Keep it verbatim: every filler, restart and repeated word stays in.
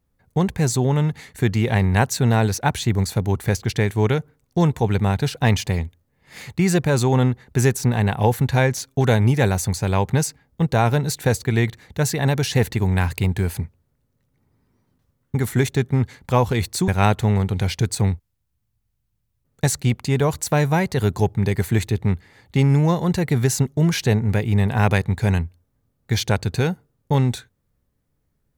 und Personen, für die ein nationales Abschiebungsverbot festgestellt wurde, unproblematisch einstellen. Diese Personen besitzen eine Aufenthalts- oder Niederlassungserlaubnis und darin ist festgelegt, dass sie einer Beschäftigung nachgehen dürfen. Geflüchteten brauche ich zu Beratung und Unterstützung. Es gibt jedoch zwei weitere Gruppen der Geflüchteten, die nur unter gewissen Umständen bei ihnen arbeiten können: Gestattete und